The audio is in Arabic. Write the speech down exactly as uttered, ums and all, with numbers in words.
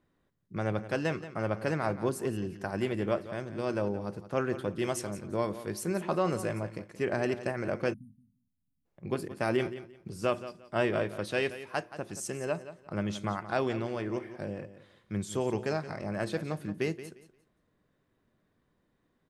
ما انا بتكلم انا بتكلم على الجزء التعليمي دلوقتي، فاهم؟ اللي هو لو هتضطر توديه مثلا اللي هو في سن الحضانه زي ما ك- كتير اهالي بتعمل او كده. جزء تعليم بالظبط، ايوه ايوه. فشايف حتى في السن ده انا مش مع قوي ان هو يروح آه، من صغره كده. يعني انا شايف ان هو في البيت